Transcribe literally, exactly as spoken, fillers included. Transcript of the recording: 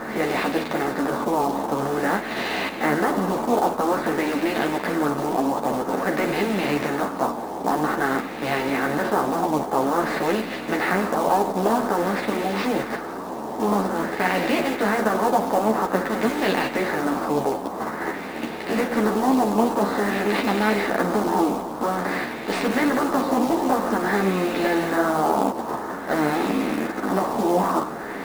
يلي حضرتكم عم تدرسوها وعم تستخدموها، مدى دخول التواصل بين لبنان المقيم ولبنان المغترب، وقد ايه مهمه هيدي النقطه، لانه احنا يعني عم نسمع معهم التواصل من حيث اوقات لا تواصل موجود. فقد ايه انتم هذا الهدف كمان حطيتوه ضمن الاهداف المنصوبه. لكن لبنان المنتصر نحن بنعرف قد ايه مهم، بس لبنان المنتصر مش بس مهم لل للسياحه،